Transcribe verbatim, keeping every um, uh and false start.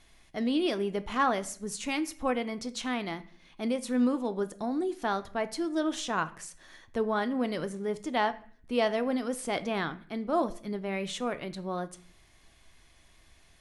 Immediately the palace was transported into China, and its removal was only felt by two little shocks, the one when it was lifted up, the other when it was set down, and both in a very short interval.